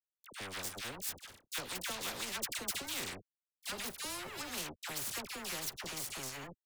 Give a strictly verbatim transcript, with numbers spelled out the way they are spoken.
our residents, but we felt that we had to continue. So before we leave for our second guest for this season,